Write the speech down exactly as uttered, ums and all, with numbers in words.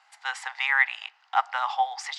the severity of the whole situation.